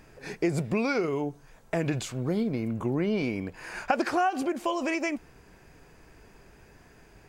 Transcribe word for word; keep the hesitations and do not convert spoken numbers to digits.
is blue and it's raining green. Have the clouds been full of anything?